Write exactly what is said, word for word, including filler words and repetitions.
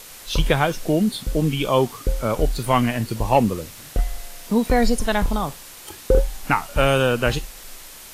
ziekenhuis komt om die ook uh, op te vangen en te behandelen. Hoe ver zitten we daarvan af? Nou, uh, daar zit